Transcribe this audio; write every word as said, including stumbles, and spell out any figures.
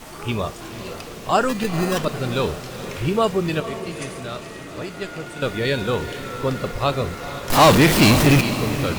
బీమా. ఆరోగ్య బీమా పథకంలో బీమా పొందిన వ్యక్తి చేసిన వైద్య ఖర్చుల వ్యయంలో కొంత భాగం ఆ వ్యక్తి తిరిగి పొందుతాడు.